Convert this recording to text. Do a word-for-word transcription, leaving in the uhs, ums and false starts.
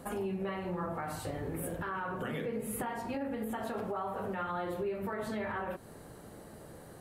asking you many more questions. Um, Bring you've it. Been such, you have been such a wealth of knowledge. We unfortunately are out of